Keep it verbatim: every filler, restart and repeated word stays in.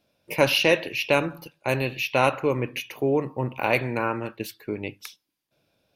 Cashett stammt eine Statue mit Thron und Eigenname des Königs.